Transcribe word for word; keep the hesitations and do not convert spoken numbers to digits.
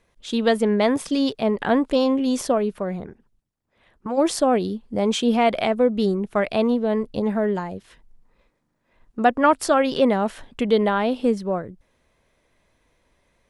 She was immensely and unfeignedly sorry for him, more sorry than she had ever been for anyone in her life, but not sorry enough to deny his word.